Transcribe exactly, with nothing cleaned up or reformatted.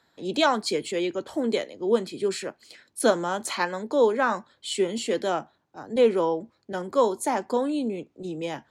一定要解决一个痛点的一个问题，就是怎么才能够让玄学的呃内容能够在公益里里面